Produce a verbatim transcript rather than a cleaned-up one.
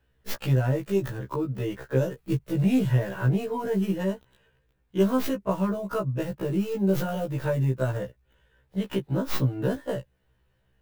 किराए के घर को देखकर इतनी हैरानी हो रही है। यहाँ से पहाड़ों का बेहतरीन नजारा दिखाई देता है। ये कितना सुंदर है।